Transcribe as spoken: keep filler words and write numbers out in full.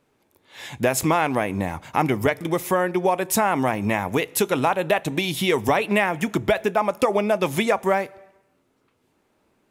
That's mine right now. I'm directly referring to all the time right now. It took a lot of that to be here right now. You could bet that I'ma throw another V up, right?